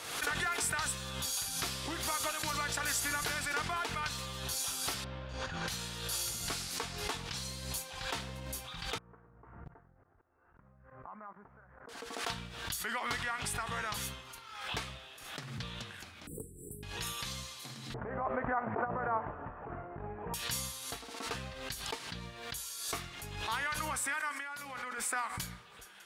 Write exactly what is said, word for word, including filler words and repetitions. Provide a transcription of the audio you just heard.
The gangsters. We back on the board, watch Charlie still a blazing a bad man. I'm out to big up the gangster, brother. Big up the gangster, brother. I don't know, say I don't me alone do the song.